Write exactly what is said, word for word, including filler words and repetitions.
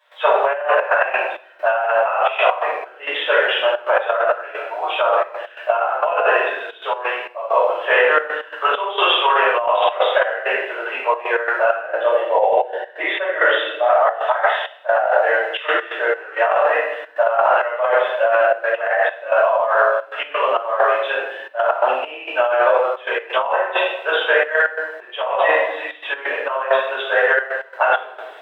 So when that means uh, shopping, these search enterprise are really more shopping. Uh, and what it is is a story of, of a failure, but it's also a story of lost prosperity to the people here uh, in Donegal. These figures are facts, uh, they're the truth, they're the reality, uh, and they're about uh, neglect uh, of our people in our region. Uh, we need now government to acknowledge this failure, the jobs agencies to acknowledge this failure, and